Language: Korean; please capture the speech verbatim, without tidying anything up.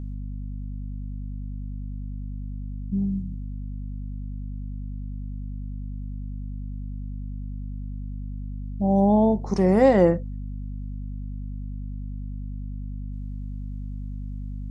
음. 어, 그래.